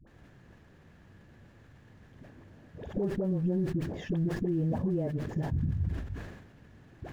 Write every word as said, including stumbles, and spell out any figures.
Сколько нужно выпить, чтобы быстрее нахуяриться?